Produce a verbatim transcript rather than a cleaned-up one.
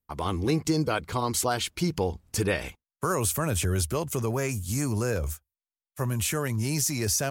I'm on linkedin.com slash people today. Burrow's furniture is built for the way you live. From ensuring easy assembly